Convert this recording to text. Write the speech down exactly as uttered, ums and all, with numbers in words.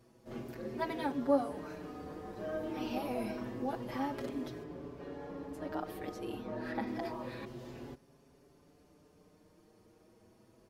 Let me know. Whoa. My hair. What happened? It's like all frizzy.